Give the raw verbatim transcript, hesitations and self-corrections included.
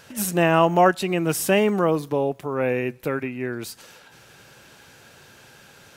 now marching in the same Rose Bowl parade thirty years